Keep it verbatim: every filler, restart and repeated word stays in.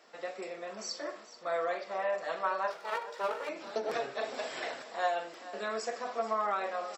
Deputy Minister, my right hand and my left hand, totally. And there was a couple of more items